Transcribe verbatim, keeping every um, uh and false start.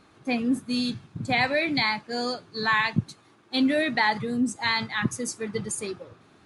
things, the tabernacle lacked indoor bathrooms and access for the disabled.